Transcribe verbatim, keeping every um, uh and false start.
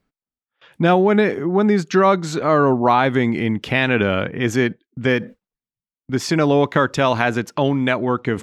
Now, when it, when these drugs are arriving in Canada, is it that the Sinaloa cartel has its own network of